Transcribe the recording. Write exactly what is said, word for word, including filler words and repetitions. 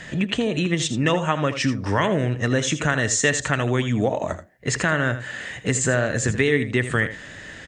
you can't even know how much you've grown unless you kind of assess kind of where you are. It's kind of, it's a, it's a very different